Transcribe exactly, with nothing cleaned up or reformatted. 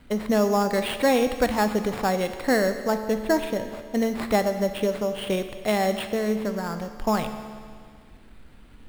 is no longer straight but has a decided curve like the thrushes, and instead of the chisel-shaped edge there is a rounded point.